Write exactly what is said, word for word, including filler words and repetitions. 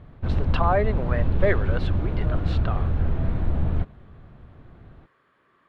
As the tide and wind favored us, we did not stop.